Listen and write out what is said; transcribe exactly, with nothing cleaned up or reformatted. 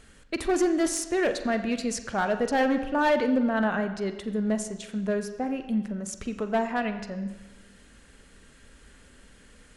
It was in this spirit, my beauteous Clara, that I replied in the manner I did to the message from those very infamous people, the Harringtons.